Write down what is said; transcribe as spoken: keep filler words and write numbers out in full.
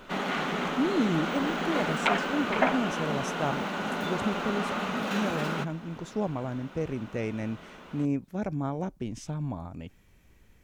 Niin, en tiedä. Siis onko ihan sellaista, jos nyt olisi mieleen ihan niin kuin suomalainen perinteinen, niin varmaan Lapin samaani.